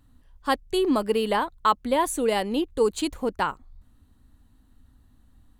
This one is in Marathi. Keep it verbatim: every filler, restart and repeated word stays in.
हत्ती मगरीला आपल्या सुळ्यांनी टोचीत होता.